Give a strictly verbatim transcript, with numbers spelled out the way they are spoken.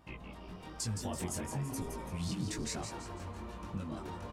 精华费在工作与应酬上，那么